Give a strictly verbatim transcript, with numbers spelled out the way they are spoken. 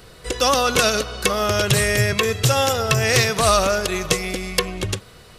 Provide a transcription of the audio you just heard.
तो लखाने मिताए वारदी